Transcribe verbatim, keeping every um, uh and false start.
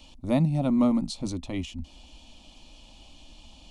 Then he had a moment's hesitation.